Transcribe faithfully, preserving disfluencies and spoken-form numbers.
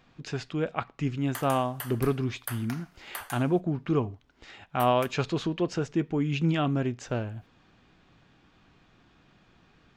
cestuje aktivně za dobrodružstvím anebo kulturou. Často jsou to cesty po Jižní Americe,